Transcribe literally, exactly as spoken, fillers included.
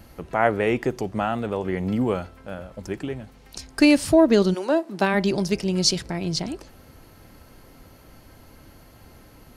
een paar weken tot maanden wel weer nieuwe uh, ontwikkelingen. Kun je voorbeelden noemen waar die ontwikkelingen zichtbaar in zijn?